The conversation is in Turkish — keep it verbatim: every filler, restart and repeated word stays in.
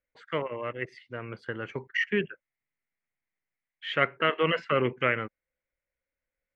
Moskova var eskiden mesela çok güçlüydü. Shahtar Donetsk var Ukrayna'da.